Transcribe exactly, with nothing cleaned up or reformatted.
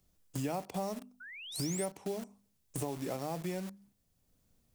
Japan, Singapur, Saudi-Arabien,